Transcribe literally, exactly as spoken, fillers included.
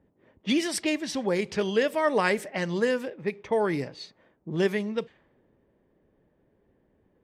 Jesus gave us a way to live our life and live victorious, living the